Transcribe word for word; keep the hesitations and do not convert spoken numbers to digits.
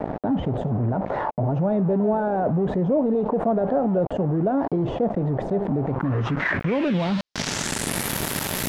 chez Turbulent. On rejoint Benoît Beauséjour, il est cofondateur de Turbulent et chef exécutif de technologie. Bonjour Benoît.